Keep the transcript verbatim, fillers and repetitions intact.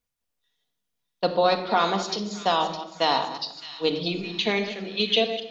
The boy promised himself that, when he returned from Egypt,